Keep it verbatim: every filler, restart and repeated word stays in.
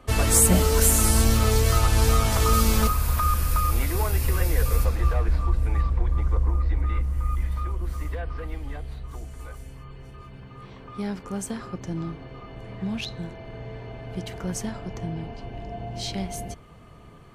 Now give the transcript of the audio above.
Six. Миллионы километров облетал искусственный спутник вокруг Земли, и всюду следят за ним неотступно. Я в глазах утону. Можно? Ведь в глазах утонуть счастье.